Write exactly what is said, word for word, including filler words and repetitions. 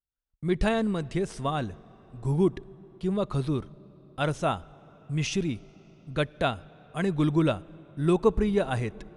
मिठायांमध्ये स्वाल, घुघुट किंवा खजूर, अरसा, मिश्री, गट्टा आणि गुलगुला लोकप्रिय आहेत.